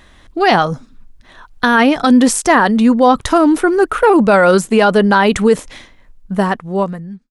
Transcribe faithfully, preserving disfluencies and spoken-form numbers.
Well, I understand you walked home from the Crowboroughs the other night with that woman.